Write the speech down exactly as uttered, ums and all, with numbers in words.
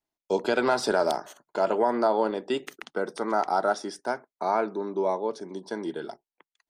Okerrena zera da, karguan dagoenetik, pertsona arrazistak ahaldunduago sentitzen direla.